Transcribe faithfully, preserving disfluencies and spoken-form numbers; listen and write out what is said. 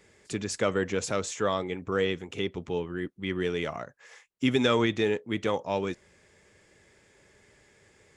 to discover just how strong and brave and capable re- we really are, even though we didn't, we don't always